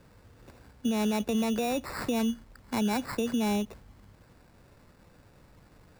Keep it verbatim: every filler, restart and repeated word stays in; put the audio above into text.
Но она помогает всем, она все знает.